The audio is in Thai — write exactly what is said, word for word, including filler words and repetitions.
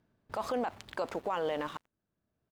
ก็ขึ้นแบบเกือบทุกวันเลยนะคะ